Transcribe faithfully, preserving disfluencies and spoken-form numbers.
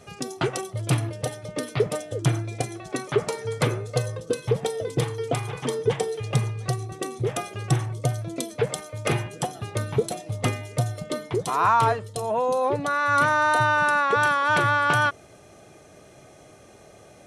आज तो